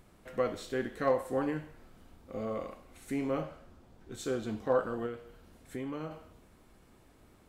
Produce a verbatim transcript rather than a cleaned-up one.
by the state of California, uh, FEMA, it says in partner with FEMA